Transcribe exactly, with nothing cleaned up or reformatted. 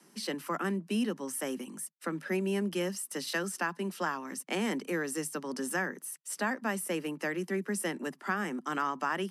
For unbeatable savings, from premium gifts to show-stopping flowers and irresistible desserts. Start by saving thirty-three percent with Prime on all body